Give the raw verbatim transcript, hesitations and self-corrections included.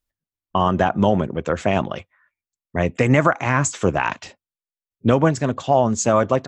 on that moment with their family, right? They never asked for that. No one's going to call and say, I'd like